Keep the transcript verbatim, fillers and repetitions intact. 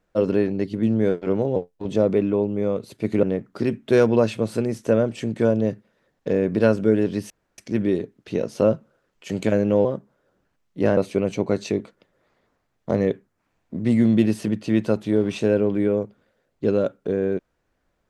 vardır elindeki bilmiyorum ama olacağı belli olmuyor. Spekülan hani kriptoya bulaşmasını istemem çünkü hani e, biraz böyle riskli bir piyasa. Çünkü hani ne o yani enflasyona çok açık. Hani bir gün birisi bir tweet atıyor, bir şeyler oluyor ya da e,